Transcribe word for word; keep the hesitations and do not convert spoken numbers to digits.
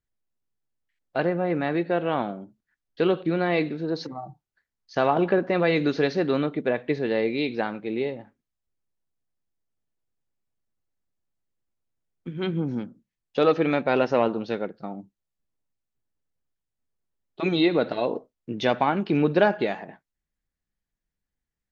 अरे भाई मैं भी कर रहा हूँ। चलो क्यों ना एक दूसरे से सवाल सवाल करते हैं भाई, एक दूसरे से, दोनों की प्रैक्टिस हो जाएगी एग्जाम के लिए। हम्म हम्म हम्म। चलो फिर मैं पहला सवाल तुमसे करता हूँ। तुम ये बताओ, जापान की मुद्रा क्या है?